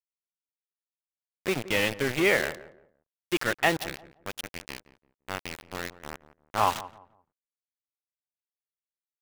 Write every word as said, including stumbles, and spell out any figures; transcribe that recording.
We can get in through here. Secret entrance. What should we do? Oh.